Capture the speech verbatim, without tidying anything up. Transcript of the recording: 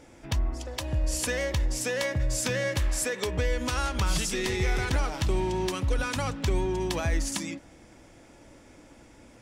Say, say, say, say go be mama. She say, she got a notto, and cola notto, I see.